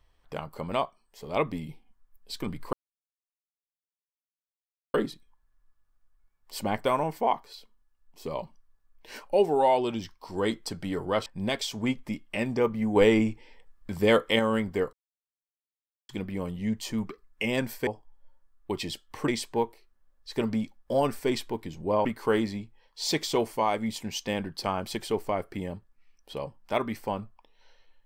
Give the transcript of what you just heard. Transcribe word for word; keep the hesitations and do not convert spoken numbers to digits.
down coming up. So that'll be, it's going to be crazy. SmackDown on Fox. So overall, it is great to be a wrestler. Next week, the N W A, they're airing their, it's going to be on YouTube and Facebook, which is Facebook. It's going to be on Facebook as well. Pretty crazy. six oh five Eastern Standard Time, six oh five p m So that'll be fun.